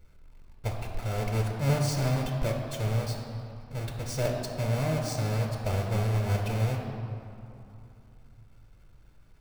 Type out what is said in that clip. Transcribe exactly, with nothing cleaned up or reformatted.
occupied with unsigned pictures and beset on all sides by one imaginary